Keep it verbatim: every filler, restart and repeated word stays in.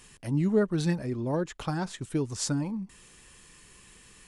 and you represent a large class who feel the same?